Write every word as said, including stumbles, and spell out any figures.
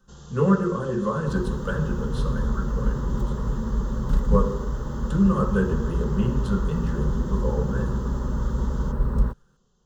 Nor do I advise its abandonment, sire, replied Ulysses. But do not let it be a means of injuring you with all men.